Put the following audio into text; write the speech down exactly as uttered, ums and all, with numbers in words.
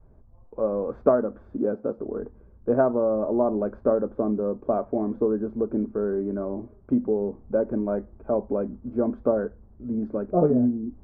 uh, startups. Yes, that's the word. They have a, a lot of like startups on the platform, so they're just looking for, you know, people that can like help like jumpstart these like oh, yeah.